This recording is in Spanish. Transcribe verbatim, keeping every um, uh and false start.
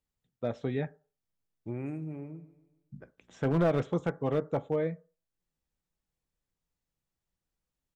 la suya. Ujú. Segunda respuesta correcta fue